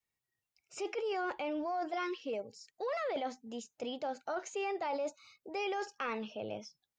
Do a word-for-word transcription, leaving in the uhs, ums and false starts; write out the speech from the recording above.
Se crió en Woodland Hills, uno de los distritos occidentales de Los Ángeles.